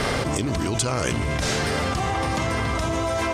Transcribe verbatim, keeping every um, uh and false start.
in real time.